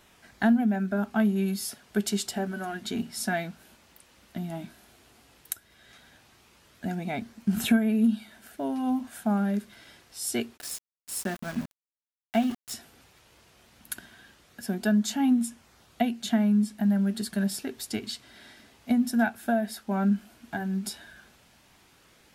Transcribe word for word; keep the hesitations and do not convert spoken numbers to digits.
And remember, I use British terminology, so, you know, there we go. Three, four, five, six, seven, eight. So we've done chains, eight chains, and then we're just going to slip stitch into that first one and